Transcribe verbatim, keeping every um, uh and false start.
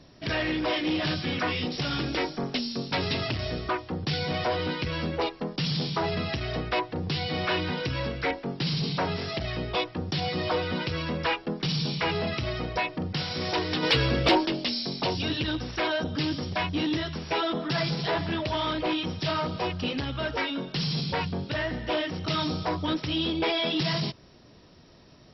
Very many aspirations. You look so good, you look so bright, everyone is talking about you. Birthdays come once in a year.